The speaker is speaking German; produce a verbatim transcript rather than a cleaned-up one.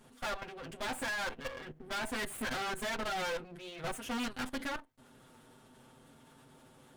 Frage, du, du warst ja, du warst ja jetzt äh, selber irgendwie, warst du schon in Afrika?